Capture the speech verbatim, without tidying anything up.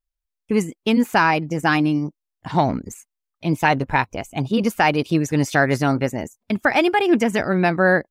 he was inside designing homes inside the practice. And he decided he was going to start his own business. And for anybody who doesn't remember